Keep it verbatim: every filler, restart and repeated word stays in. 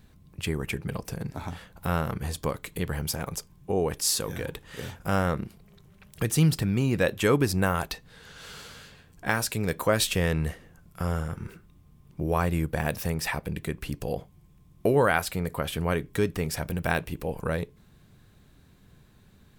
J. Richard Middleton, uh-huh. um, his book, Abraham's Silence. Oh, it's so yeah, good. Yeah. Um, it seems to me that Job is not asking the question, um, why do bad things happen to good people? Or asking the question, why do good things happen to bad people, right?